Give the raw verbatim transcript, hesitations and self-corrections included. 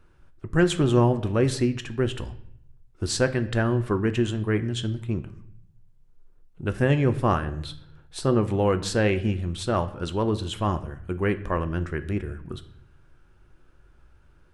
The prince resolved to lay siege to Bristol, the second town for riches and greatness in the kingdom. Nathaniel Fiennes, son of Lord Say, he himself, as well as his father, a great parliamentary leader, was